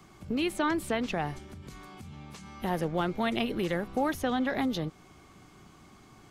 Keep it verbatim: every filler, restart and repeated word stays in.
Nissan Sentra. It has a one point eight liter four-cylinder engine